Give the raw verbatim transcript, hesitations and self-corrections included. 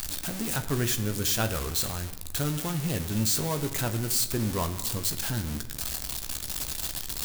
At the apparition of the shadows, I turned my head and saw the cabin of Spinbronn close at hand.